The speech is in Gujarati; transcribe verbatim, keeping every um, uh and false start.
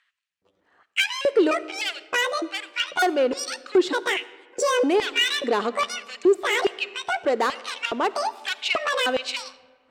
ગ્રાહકો પ્રદાન માટે સક્ષમ બનાવે છે.